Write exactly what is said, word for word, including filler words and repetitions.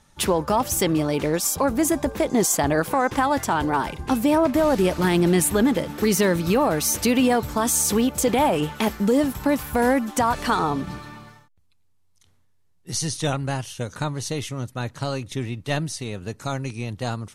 virtual golf simulators, or visit the fitness center for a Peloton ride. Availability at Langham is limited. Reserve your Studio Plus suite today at live preferred dot com. This is John Batchelor, conversation with my colleague Judy Dempsey of the Carnegie Endowment